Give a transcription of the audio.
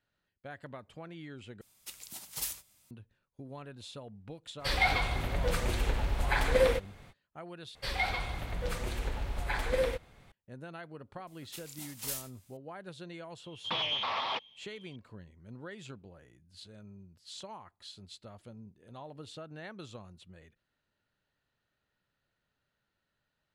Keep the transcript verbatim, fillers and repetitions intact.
back about twenty years ago who wanted to sell books out of I would have and then I would have probably said to you, John, well, why doesn't he also sell shaving cream and razor blades and socks and stuff? And, and all of a sudden Amazon's made.